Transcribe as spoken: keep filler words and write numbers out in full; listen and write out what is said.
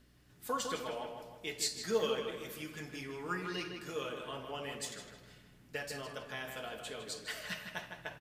First of all, it's good if you can be really good on one instrument. That's not the path that I've chosen.